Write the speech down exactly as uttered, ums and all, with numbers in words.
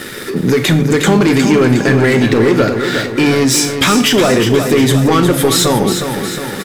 The, com the comedy that you and, and Randy deliver is punctuated with these wonderful songs.